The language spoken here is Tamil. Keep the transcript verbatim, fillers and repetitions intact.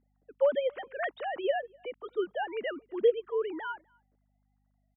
இப்போதைய சங்கராச்சாரியார் திப்பு சுல்தானிடம் உதவி கூறினார்.